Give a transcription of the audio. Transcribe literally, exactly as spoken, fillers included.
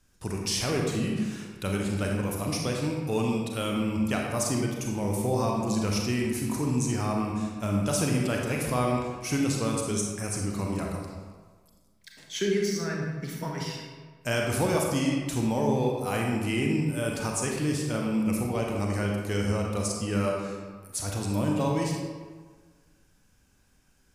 Produkt Charity. Da werde ich ihn gleich noch darauf ansprechen. Und ähm, ja, was Sie mit Tomorrow vorhaben, wo Sie da stehen, wie viele Kunden Sie haben, ähm, das werde ich ihn gleich direkt fragen. Schön, dass du bei uns bist. Herzlich willkommen, Jakob. Schön hier zu sein. Ich freue mich. Äh, bevor wir auf die Tomorrow eingehen, äh, tatsächlich ähm, in der Vorbereitung habe ich halt gehört, dass ihr zweitausendneun, glaube ich,